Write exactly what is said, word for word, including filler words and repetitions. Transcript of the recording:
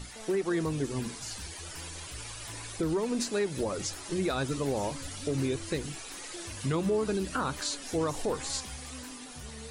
Slavery among the Romans. The Roman slave was, in the eyes of the law, only a thing, no more than an ox or a horse.